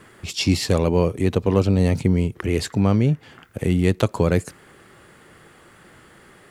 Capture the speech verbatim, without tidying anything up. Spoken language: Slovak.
čísel, lebo je to podložené nejakými prieskumami. Je to korekt?